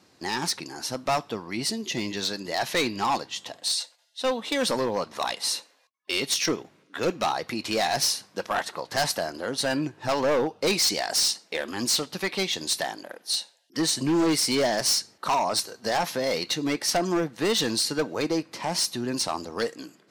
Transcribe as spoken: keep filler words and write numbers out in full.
and asking us about the recent changes in the F A knowledge tests. So here's a little advice. It's true. Goodbye P T S, the Practical Test Standards, and hello A C S, Airman Certification Standards. This new A C S caused the F A A to make some revisions to the way they test students on the written.